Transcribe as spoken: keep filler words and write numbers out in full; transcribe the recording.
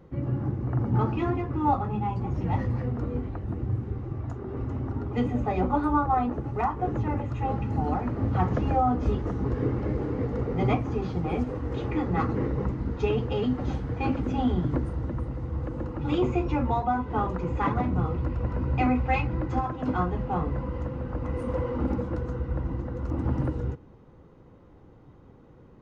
ご協力をお願いいたします。This is the Yokohama Line Rapid Service Train for Hachioji. The next station is Kikuna, J H fifteen. Please set your mobile phone to silent mode and refrain from talking on the phone.